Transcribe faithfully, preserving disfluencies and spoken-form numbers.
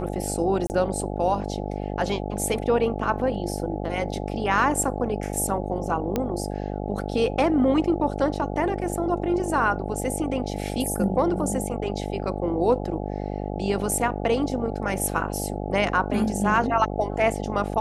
professores, dando suporte, a gente sempre orientava isso, né, de criar essa conexão com os alunos, porque é muito importante até na questão do aprendizado. Você se identifica, Sim. quando você se identifica com o outro, Bia, você aprende muito mais fácil, né? A aprendizagem, uhum. ela acontece de uma forma